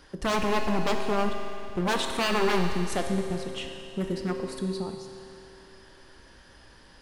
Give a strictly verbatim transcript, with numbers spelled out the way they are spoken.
The tiger up in the backyard, the wretched father went and sat in the passage, with his knuckles to his eyes.